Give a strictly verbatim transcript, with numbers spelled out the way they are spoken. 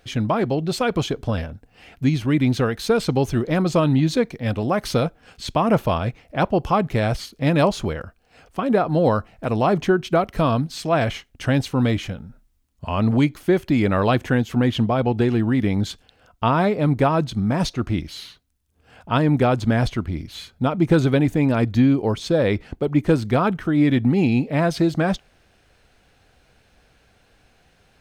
Bible Discipleship Plan. These readings are accessible through Amazon Music and Alexa, Spotify, Apple Podcasts, and elsewhere. Find out more at alivechurch.com slash transformation. On week fifty in our Life Transformation Bible Daily Readings, I am God's masterpiece. I am God's masterpiece, not because of anything I do or say, but because God created me as His masterpiece.